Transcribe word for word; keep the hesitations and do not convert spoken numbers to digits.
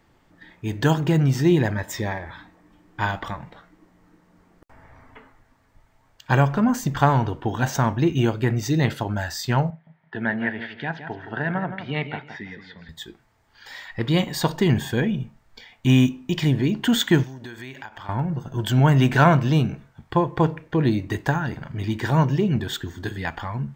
et d'organiser la matière à apprendre. Alors, comment s'y prendre pour rassembler et organiser l'information de manière efficace pour vraiment bien partir son étude? Eh bien, sortez une feuille et écrivez tout ce que vous devez apprendre, ou du moins les grandes lignes, pas, pas, pas les détails, mais les grandes lignes de ce que vous devez apprendre